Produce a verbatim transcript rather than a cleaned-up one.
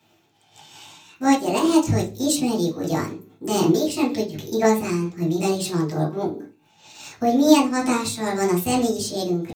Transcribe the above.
Vagy lehet, hogy ismerjük ugyan, de mégsem tudjuk igazán, hogy mivel is van dolgunk. Hogy milyen hatással van a személyiségünkre,